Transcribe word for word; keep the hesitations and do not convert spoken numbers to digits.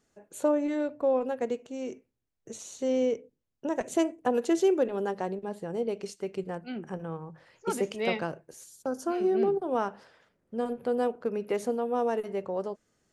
そういう、こう、なんか歴史、なんかせん、あの中心部にもなんかありますよね、歴史的なうん。あの遺そうです跡とね。か、そう、うそういうもんうん。のはなんとなく見て、その周りでこう踊っ